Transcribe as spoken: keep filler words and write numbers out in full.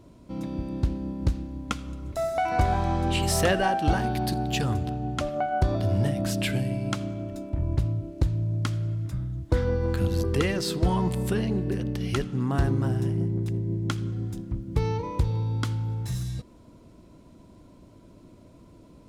She said I'd like to jump the next train, 'cause there's one thing that hit my mind.